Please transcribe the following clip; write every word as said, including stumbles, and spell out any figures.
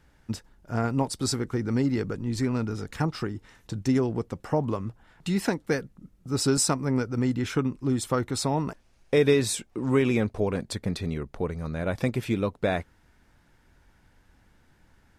uh, not specifically the media, but New Zealand as a country, to deal with the problem. Do you think that this is something that the media shouldn't lose focus on? It is really important to continue reporting on that. I think if you look back